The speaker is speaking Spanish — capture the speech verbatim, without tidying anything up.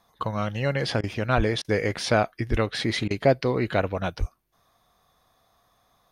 con aniones adicionales de hexahidroxisilicato y carbonato.